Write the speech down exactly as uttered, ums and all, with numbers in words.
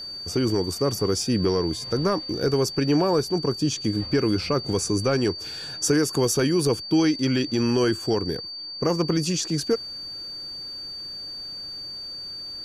союзного государства России и Беларуси. Тогда это воспринималось, ну, практически как первый шаг к воссозданию Советского Союза в той или иной форме. Правда, политический эксперт